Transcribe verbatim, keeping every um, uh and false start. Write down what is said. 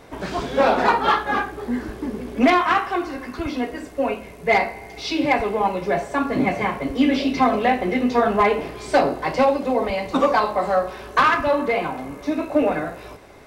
Now, I've come to the conclusion at this point that she has a wrong address. Something has happened. Either she turned left and didn't turn right. So, I tell the doorman to look out for her. I go down to the corner